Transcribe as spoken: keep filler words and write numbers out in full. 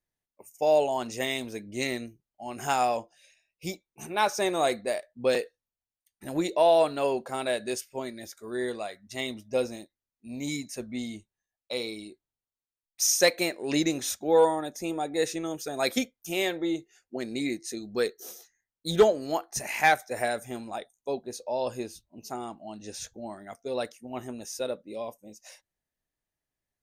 fall on James again on how he, I'm not saying it like that, but and we all know kind of at this point in his career, like James doesn't need to be a second leading scorer on a team, I guess, you know what I'm saying? Like he can be when needed to, but you don't want to have to have him like focus all his time on just scoring. I feel like you want him to set up the offense.